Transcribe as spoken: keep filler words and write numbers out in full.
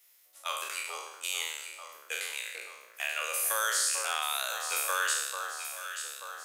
of the people in the community. And I know the first, uh, the first, the first, the first